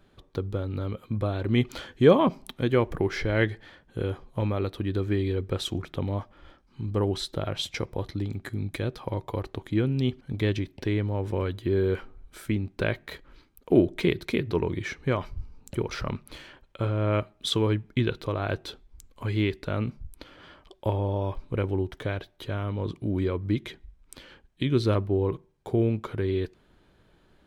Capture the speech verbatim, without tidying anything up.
bennem bármi. Ja, egy apróság, amellett, hogy ide végre beszúrtam a Brawl Stars csapat linkünket, ha akartok jönni, gadget téma vagy fintech. Ó, két, két dolog is. Ja, gyorsan. Szóval, hogy ide talált a héten a Revolut kártyám az újabbik. Igazából konkrét